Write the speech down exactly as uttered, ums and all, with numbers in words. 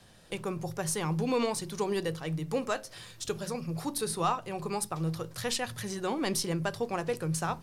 Et comme pour passer un bon moment, c'est toujours mieux d'être avec des bons potes, je te présente mon crew de ce soir et on commence par notre très cher président, même s'il aime pas trop qu'on l'appelle comme ça.